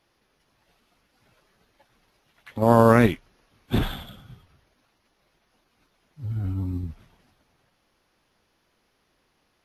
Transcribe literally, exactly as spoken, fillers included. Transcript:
All right. Um,